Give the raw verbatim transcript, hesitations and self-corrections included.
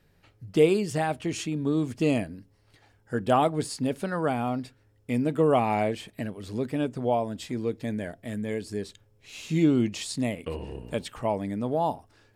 Days after she moved in, her dog was sniffing around in the garage, and it was looking at the wall, and she looked in there, and there's this huge snake oh. that's crawling in the wall.